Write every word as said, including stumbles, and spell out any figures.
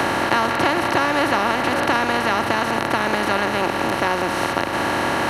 our tenth time is, our hundredth time is, our thousandth time is, I don't think a thousandth.